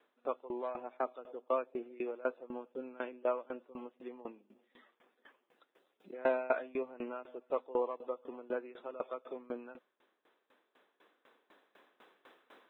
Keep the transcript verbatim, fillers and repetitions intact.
اتقوا الله حق تقاته ولا تموتن إلا وأنتم مسلمون. يا أيها الناس اتقوا ربكم الذي خلقكم من نفس